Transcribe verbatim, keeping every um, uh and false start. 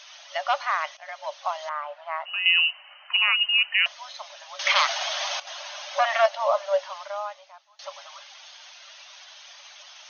แล้วก็ผ่านระบบออนไลน์นะคะผู้ทรงคุณวุฒิค่ะพลเรือโทอำนวยทองรอดนะคะผู้ทรงคุณวุฒิ